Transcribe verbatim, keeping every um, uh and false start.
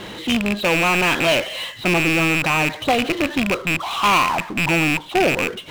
season, so why not let some of the younger guys play just to see what you have going forward.